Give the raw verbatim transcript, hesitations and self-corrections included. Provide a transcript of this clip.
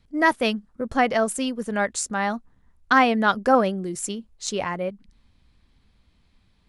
"Nothing," replied Elsie with an arch smile. "I am not going, Lucy," she added.